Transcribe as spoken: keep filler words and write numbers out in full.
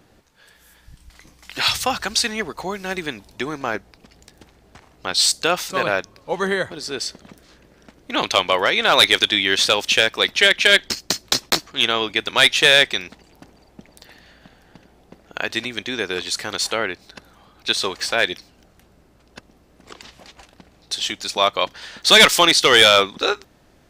Oh, fuck, I'm sitting here recording, not even doing my my stuff Sully, that I... Over here. What is this? You know what I'm talking about, right? You know, like you have to do your self-check, like check, check, you know, get the mic check, and... I didn't even do that, I just kind of started. Just so excited to shoot this lock off. So I got a funny story. Uh,